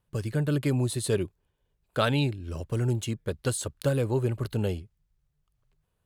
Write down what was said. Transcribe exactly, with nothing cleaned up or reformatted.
పది గంటలకే మూసేశారు, కానీ లోపల నుంచి పెద్ద శబ్దాలేవో వినపడుతున్నాయి.